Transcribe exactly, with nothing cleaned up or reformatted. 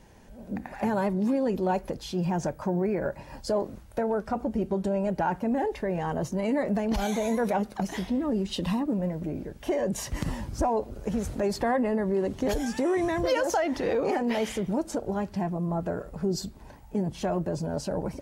And I really like that she has a career. So there were a couple people doing a documentary on us, and they, they wanted to interview. I, I said, you know, you should have them interview your kids. So he's, they started to interview the kids. Do you remember Yes, this? I do. And they said, what's it like to have a mother who's in show business? Or